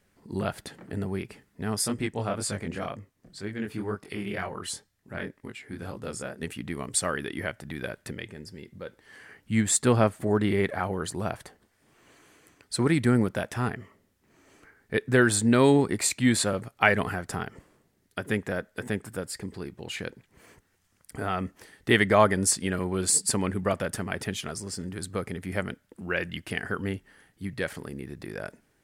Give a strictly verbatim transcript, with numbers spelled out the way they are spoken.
left in the week. Now, some people have a second job. So even if you work eighty hours, right, which who the hell does that? And if you do, I'm sorry that you have to do that to make ends meet, but you still have forty-eight hours left. So what are you doing with that time? It, there's no excuse of, I don't have time. I think that, I think that that's complete bullshit. Um, David Goggins, you know, was someone who brought that to my attention. I was listening to his book, and if you haven't read You Can't Hurt Me, you definitely need to do that.